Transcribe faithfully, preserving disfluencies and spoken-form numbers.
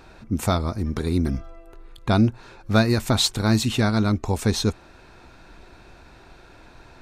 Pfarrer in Bremen. Dann war er fast dreißig Jahre lang Professor